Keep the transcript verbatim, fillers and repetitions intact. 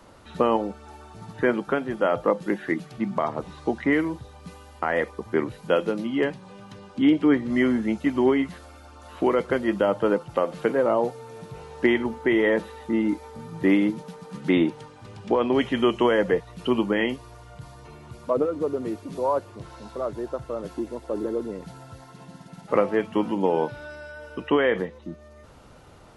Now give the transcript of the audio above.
são, sendo candidato a prefeito de Barra dos Coqueiros, à época pelo Cidadania, e em dois mil e vinte e dois fora candidato a deputado federal pelo P S D B. Boa noite, doutor Herbert. Tudo bem? Boa noite, Valdemir. Tudo ótimo. É um prazer estar falando aqui com a sua grande audiência. Prazer todo nosso. doutor Herbert,